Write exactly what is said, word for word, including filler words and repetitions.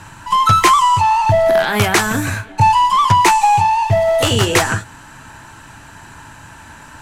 Ah, yeah. Yeah.